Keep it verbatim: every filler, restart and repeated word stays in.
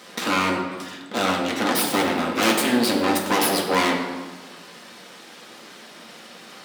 Um, um, you can also find it on iTunes and most places where